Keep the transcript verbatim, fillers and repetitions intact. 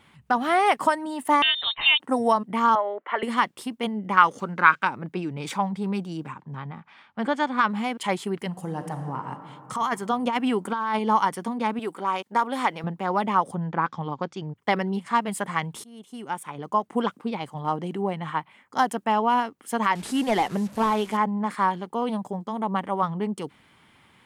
แต่ว่าคนมีแฟนรวมดาวพฤหัสที่เป็นดาวคนรักอะมันไปอยู่ในช่องที่ไม่ดีแบบนั้นน่ะมันก็จะทำให้ใช้ชีวิตกันคนละจังหวะเขาอาจจะต้องย้ายไปอยู่ไกลเราอาจจะต้องย้ายไปอยู่ไกลดาวพฤหัสเนี่ยมันแปลว่าดาวคนรักของเราก็จริงแต่มันมีค่าเป็นสถานที่ที่อยู่อาศัยแล้วก็ผู้หลักผู้ใหญ่ของเราได้ด้วยนะคะก็อาจจะแปลว่าสถานที่เนี่ยแหละมันไกลกันนะคะแล้วก็ยังคงต้องระมัดระวังเรื่องเกี่ยว